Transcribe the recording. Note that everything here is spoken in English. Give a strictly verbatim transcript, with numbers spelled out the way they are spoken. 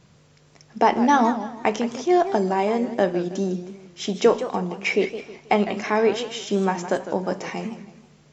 "But now I can kill a lion already," she joked on the trait, an courage she mastered over time.